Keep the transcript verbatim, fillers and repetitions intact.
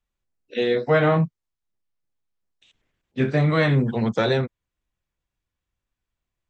Eh, bueno, yo tengo en como tal en